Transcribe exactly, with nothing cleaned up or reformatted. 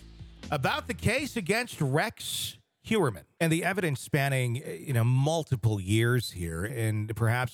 about the case against Rex Heuermann and the evidence spanning, you know, multiple years here, and perhaps